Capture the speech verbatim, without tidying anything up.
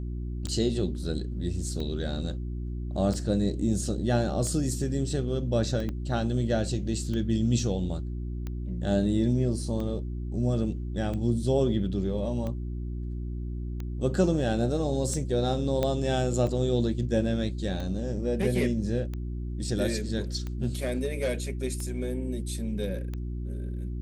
Şey çok güzel bir his olur yani. Artık hani insan, yani asıl istediğim şey böyle başa kendimi gerçekleştirebilmiş olmak. Yani yirmi yıl sonra umarım, yani bu zor gibi duruyor ama bakalım yani, neden olmasın ki? Önemli olan yani zaten o yoldaki denemek yani, ve Peki deneyince bir şeyler e, bu çıkacaktır. kendini gerçekleştirmenin içinde